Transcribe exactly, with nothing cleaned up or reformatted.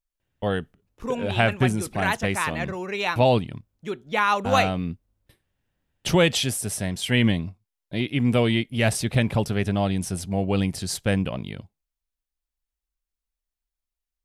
or have business plans based on volume. Um, Twitch is the same, streaming. Even though, you, yes, you can cultivate an audience that's more willing to spend on you.